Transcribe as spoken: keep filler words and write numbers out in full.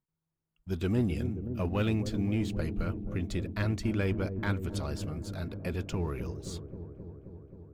The Dominion, a Wellington newspaper, printed anti-Labour advertisements and editorials.